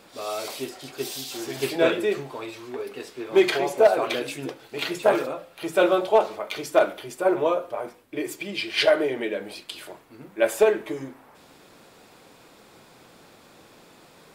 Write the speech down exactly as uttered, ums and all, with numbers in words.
Bah, qu'est-ce qui crépite? C'est une finalité. Tout, quand il joue avec S P vingt-trois, mais Crystal, faire de la thune. Mais Crystal, Crystal vingt-trois, enfin Crystal, Crystal, moi, par exemple, les S P I, j'ai jamais aimé la musique qu'ils font. Mm-hmm. La seule que